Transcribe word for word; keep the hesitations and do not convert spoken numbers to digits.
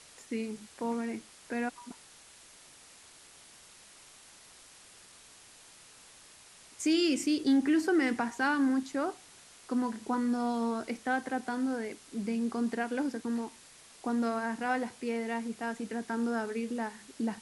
Sí, pobre, pero sí, sí, incluso me pasaba mucho como que cuando estaba tratando de, de encontrarlos, o sea, como cuando agarraba las piedras y estaba así tratando de abrir las, las